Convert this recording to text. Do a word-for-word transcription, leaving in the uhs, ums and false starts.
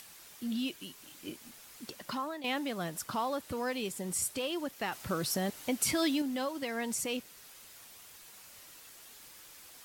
you, you call an ambulance, call authorities, and stay with that person until you know they're in safe